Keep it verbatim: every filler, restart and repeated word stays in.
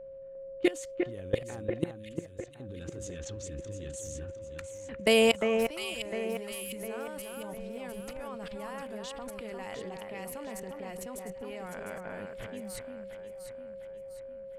Qu'est-ce qu'il y avait à amener de l'association Cynthia il y a six ans? Ben, ben, en fait, euh, il y a six ans, si on revient un peu en arrière, je pense que la, la création de l'association, c'était un, un cri du